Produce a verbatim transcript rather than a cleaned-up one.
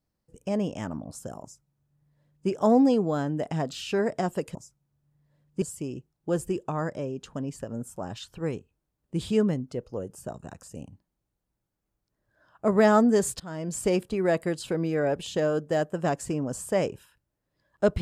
any animal cells. The only one that had sure efficacy was the R A twenty-seven slash three, the human diploid cell vaccine. Around this time, safety records from Europe showed that the vaccine was safe.